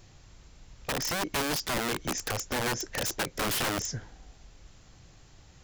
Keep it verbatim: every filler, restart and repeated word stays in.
Oxy aims to meet its customers' expectations.